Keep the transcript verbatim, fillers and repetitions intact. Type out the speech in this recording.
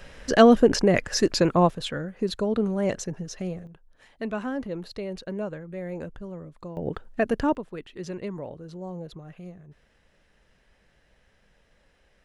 His elephant's neck sits an officer, his golden lance in his hand, and behind him stands another bearing a pillar of gold, at the top of which is an emerald as long as my hand.